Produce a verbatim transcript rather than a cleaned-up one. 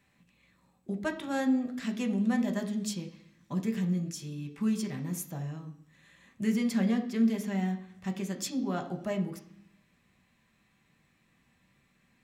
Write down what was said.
오빠 또한 가게 문만 닫아둔 채 어딜 갔는지 보이질 않았어요. 늦은 저녁쯤 돼서야 밖에서 친구와 오빠의 목